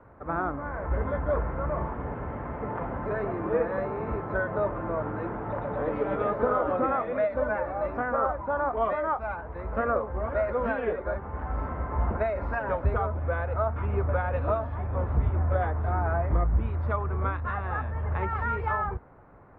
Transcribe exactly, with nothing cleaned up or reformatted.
Behind him. Let's go. Come on. I tell you, man, you ain't turned up enough, nigga. Turn up, turn up. Back side, nigga. Turn up, turn up, turn up. Turn up. Back side, nigga. Back side, don't nigga. Talk about it, uh, be about it, uh, she gon' see about you. Right. My bitch holding my eye, ain't shit on me.